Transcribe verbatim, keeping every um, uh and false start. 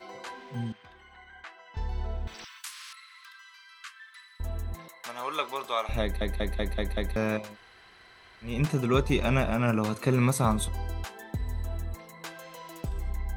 مم. انا هقول لك برضو على حاجه حاجه حاجه حاجه حاجه, حاجة. آه، يعني انت دلوقتي انا انا لو هتكلم مثلا عن